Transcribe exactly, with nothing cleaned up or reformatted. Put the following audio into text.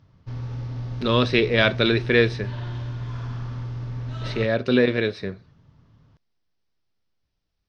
No, sí, es harta la diferencia. Sí, es harta la diferencia.